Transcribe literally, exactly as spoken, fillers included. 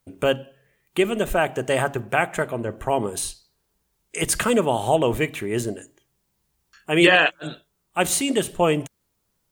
But given the fact that they had to backtrack on their promise, it's kind of a hollow victory, isn't it? I mean, yeah. I've seen this point